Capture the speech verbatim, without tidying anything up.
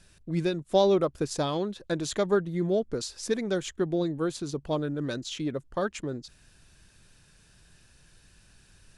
We then followed up the sound and discovered Eumolpus sitting there scribbling verses upon an immense sheet of parchment.